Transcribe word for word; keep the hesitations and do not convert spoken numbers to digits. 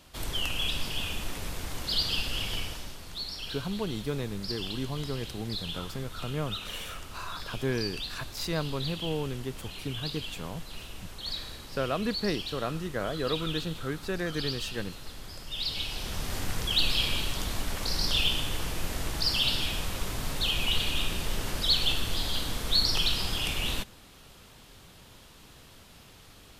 그 한 번 이겨내는 게 우리 환경에 도움이 된다고 생각하면 아, 다들 같이 한번 해보는 게 좋긴 하겠죠. 자, 람디페이, 저 람디가 여러분 대신 결제를 해드리는 시간입니다.